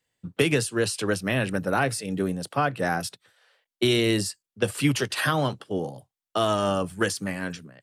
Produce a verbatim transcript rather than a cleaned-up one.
biggest risk to risk management that I've seen doing this podcast is the future talent pool of risk management.